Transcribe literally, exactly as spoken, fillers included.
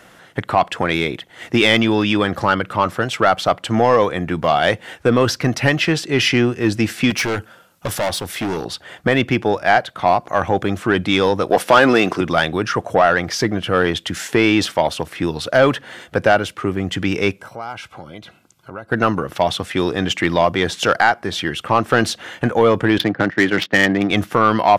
At COP twenty-eight, the annual U N climate conference wraps up tomorrow in Dubai. The most contentious issue is the future of fossil fuels. Many people at COP are hoping for a deal that will finally include language requiring signatories to phase fossil fuels out, but that is proving to be a clash point. A record number of fossil fuel industry lobbyists are at this year's conference, and oil-producing countries are standing in firm opposition